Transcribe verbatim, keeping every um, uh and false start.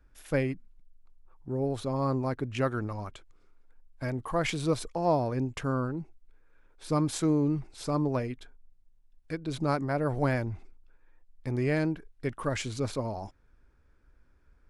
Fate rolls on like a juggernaut and crushes us all in turn, some soon, some late. It does not matter when. In the end, it crushes us all.